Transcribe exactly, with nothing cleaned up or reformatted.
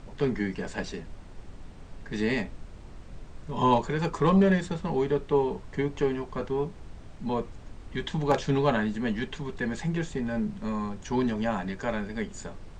없던 교육이야 사실. 그지? 어 그래서 그런 면에 있어서는 오히려 또 교육적인 효과도 뭐 유튜브가 주는 건 아니지만 유튜브 때문에 생길 수 있는 어, 좋은 영향 아닐까라는 생각이 있어.